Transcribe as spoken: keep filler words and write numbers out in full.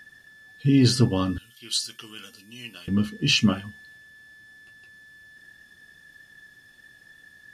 He is the one who gives the gorilla the new name of Ishmael.